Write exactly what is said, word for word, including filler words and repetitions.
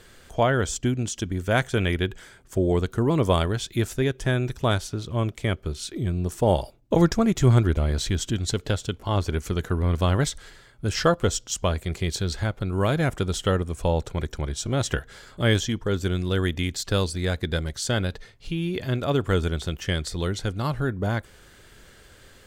require students to be vaccinated for the coronavirus if they attend classes on campus in the fall. Over twenty-two hundred I S U students have tested positive for the coronavirus. The sharpest spike in cases happened right after the start of the fall twenty twenty semester. I S U President Larry Dietz tells the Academic Senate he and other presidents and chancellors have not heard back